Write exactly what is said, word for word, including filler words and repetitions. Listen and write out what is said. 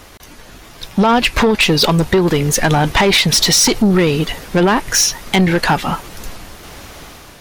Large porches on the buildings allowed patients to sit and read, relax, and recover.